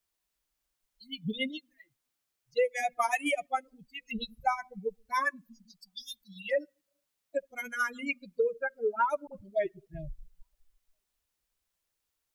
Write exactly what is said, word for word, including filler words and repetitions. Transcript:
ई घृणित है जे व्यापारी अपन उचित हिस्साक भुगतान सुनिश्चित लेल प्रणालीक दोषक लाभ उठबैत छथि।